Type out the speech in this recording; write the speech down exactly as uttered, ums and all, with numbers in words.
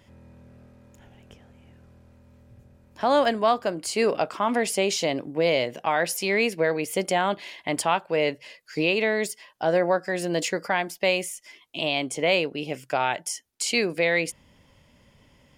I'm going to kill you. Hello and welcome to a conversation with our series where we sit down and talk with creators, other workers in the true crime space. And today we have got two very